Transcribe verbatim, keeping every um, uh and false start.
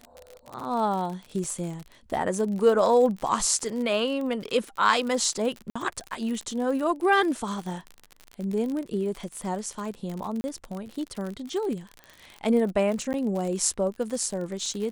"Ah," he said, "that is a good old Boston name, and if I mistake not, I used to know your grandfather." And then when Edith had satisfied him on this point, he turned to Julia, and in a bantering way spoke of the service she had